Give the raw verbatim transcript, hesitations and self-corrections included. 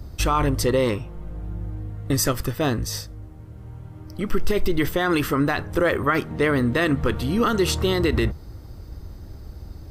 shot him today in self-defense. You protected your family from that threat right there and then, but do you understand that the